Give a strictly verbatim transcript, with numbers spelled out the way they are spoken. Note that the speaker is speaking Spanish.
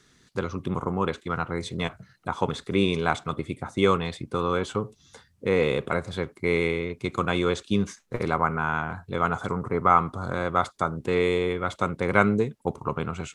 de los últimos rumores que iban a rediseñar la home screen, las notificaciones y todo eso, eh, parece ser que, que con iOS quince la van a, le van a hacer un revamp eh, bastante, bastante grande, o por lo menos eso